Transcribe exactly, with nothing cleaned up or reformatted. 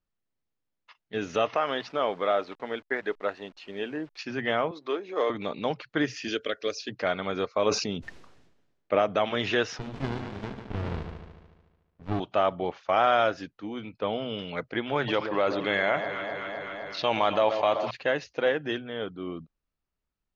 Exatamente, não. O Brasil, como ele perdeu para a Argentina, ele precisa ganhar os dois jogos. Não, não que precisa para classificar, né? Mas eu falo assim, para dar uma injeção, voltar à boa fase e tudo. Então, é primordial para o Brasil ganhar, somado ao fato de que é a estreia dele, né? Do,